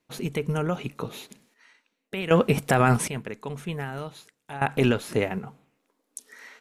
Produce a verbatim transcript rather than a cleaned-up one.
y tecnológicos, pero estaban siempre confinados a el océano.